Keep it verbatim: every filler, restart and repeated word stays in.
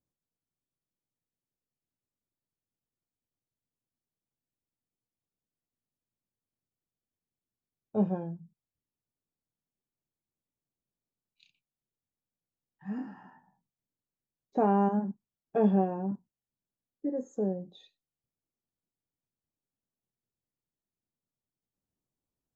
Aham. Tá. Aham. Interessante.